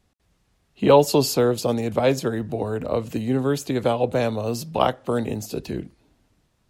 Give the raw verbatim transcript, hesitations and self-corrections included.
He also serves on the advisory board of the University of Alabama's Blackburn Institute.